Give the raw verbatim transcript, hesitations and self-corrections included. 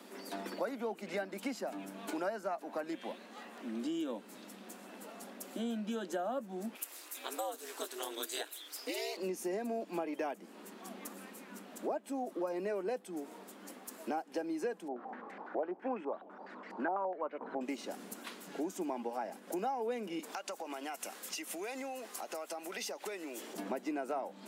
Kwa hivyo ukijiandikisha unaweza ukalipwa. Ndio. Hii ndio jawabu ambao tulikuwa tunaongojea. Hii ni sehemu maridadi. Watu wa eneo letu na jamii zetu walifunzwa, nao watatufundisha kuhusu mambo haya. Kunao wengi hata kwa Manyata. Chifu wenyu atawatambulisha kwenyu majina zao.